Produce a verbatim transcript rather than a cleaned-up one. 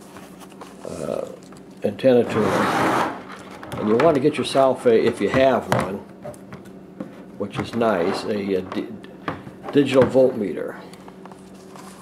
uh, antenna tuner. And you want to get yourself, a, if you have one, which is nice, a, a di digital voltmeter.